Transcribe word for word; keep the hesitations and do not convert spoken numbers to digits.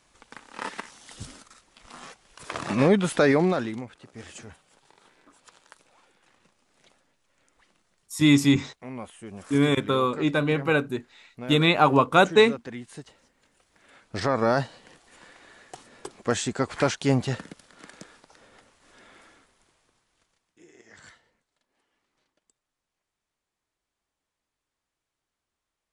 Ну и достаем налимов теперь. Что? Sí, sí. У нас сегодня tiene de todo. Y también, espérate, tiene aguacate. тридцать. Жара. Почти как в Ташкенте.